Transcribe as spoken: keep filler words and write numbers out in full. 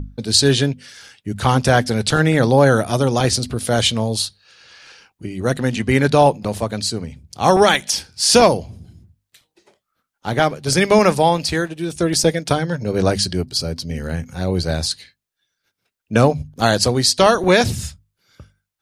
a decision, you contact an attorney or lawyer or other licensed professionals. We recommend you be an adult and don't fucking sue me. All right. So I got, does anyone want to volunteer to do the thirty second timer? Nobody likes to do it besides me, right? I always ask. No? All right. So we start with